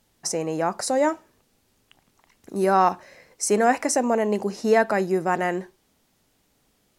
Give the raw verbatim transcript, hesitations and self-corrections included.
siinä jaksoja. Ja siinä on ehkä semmoinen niinku hiekanjyvänen